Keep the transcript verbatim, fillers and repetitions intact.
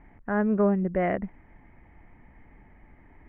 I'm going to bed.